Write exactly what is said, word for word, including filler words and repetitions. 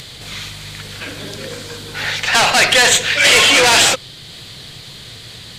Now, I guess if you ask